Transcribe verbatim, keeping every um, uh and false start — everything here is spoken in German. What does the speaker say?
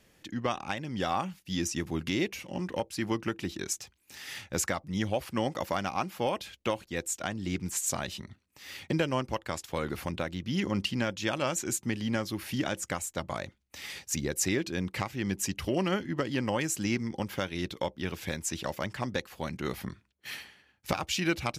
über einem Jahr, wie es ihr wohl geht und ob sie wohl glücklich ist. Es gab nie Hoffnung auf eine Antwort, doch jetzt ein Lebenszeichen. In der neuen Podcast-Folge von Dagi B und Tina Giallas ist Melina Sophie als Gast dabei. Sie erzählt in Kaffee mit Zitrone über ihr neues Leben und verrät, ob ihre Fans sich auf ein Comeback freuen dürfen. Verabschiedet hat